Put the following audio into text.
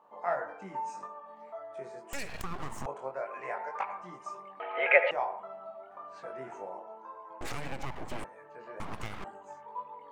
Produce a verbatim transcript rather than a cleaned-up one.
二弟子，就是最佛陀的两个大弟子，一个叫舍利佛，一个叫不这是两个弟子。